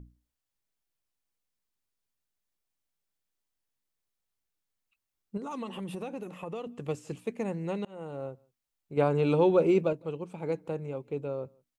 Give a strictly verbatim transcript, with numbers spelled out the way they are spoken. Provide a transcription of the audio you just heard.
لا، ما انا مش هتاكد ان حضرت، بس الفكرة ان انا يعني اللي هو ايه بقت مشغول في حاجات تانية وكده.